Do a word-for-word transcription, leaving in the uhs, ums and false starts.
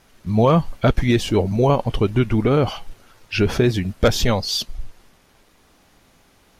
Moi, appuyé sur moi entre deux douleurs, je fais une patience.